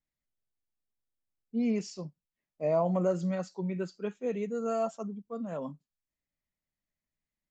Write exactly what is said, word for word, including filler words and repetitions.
Isso. É uma das minhas comidas preferidas, é assado de panela.